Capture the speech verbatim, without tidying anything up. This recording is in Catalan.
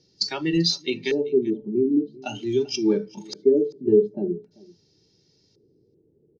Les càmeres encara són disponibles als llocs web oficials de l'estadi.